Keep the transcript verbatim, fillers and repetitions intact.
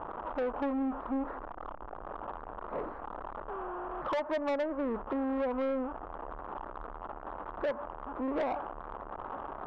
เขาเป็นมาตั้งสี่ปีอะมึงกับเนี่ย